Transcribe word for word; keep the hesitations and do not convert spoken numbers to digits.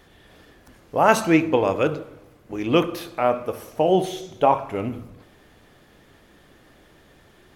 Last week, beloved, we looked at the false doctrine